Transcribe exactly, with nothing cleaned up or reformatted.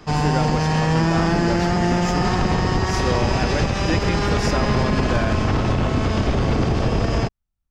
figure out what's coming down and what's really true. So I went digging for someone that